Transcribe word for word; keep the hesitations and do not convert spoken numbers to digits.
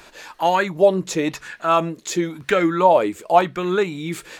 I wanted um, to go live. I believe